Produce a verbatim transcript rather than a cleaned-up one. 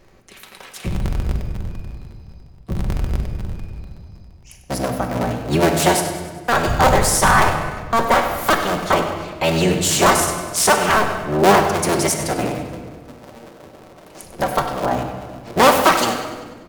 There's no fucking way. You were just on the other side of that fucking pipe, and you just somehow warped into existence over here. No fucking way. No fucking